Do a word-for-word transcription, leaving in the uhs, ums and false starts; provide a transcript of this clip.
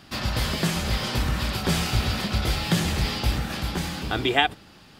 On behalf